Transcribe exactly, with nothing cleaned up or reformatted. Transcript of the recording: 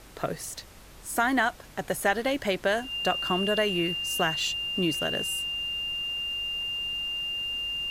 post. Sign up at the saturday paper dot com dot a u slash newsletters.